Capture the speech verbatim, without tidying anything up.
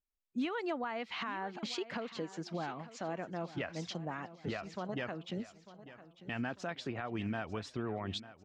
You and your wife have, your she wife coaches have, as well. Coaches so I don't know if you yes. mentioned that, but yep. she's one of the yep. coaches. Yep. And that's actually how we met, was through Orange